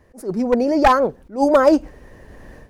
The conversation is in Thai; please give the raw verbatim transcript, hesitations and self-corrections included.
หนังสือพิมพ์วันนี้หรือยังรู้ไหม